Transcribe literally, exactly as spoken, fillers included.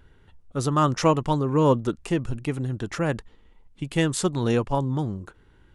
As a man trod upon the road that Kib had given him to tread, he came suddenly upon Mung.